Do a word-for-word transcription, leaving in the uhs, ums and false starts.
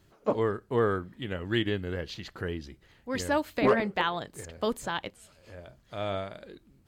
or, or you know, read into that she's crazy. We're you so know? fair We're, and balanced, yeah. both sides. Yeah. Uh,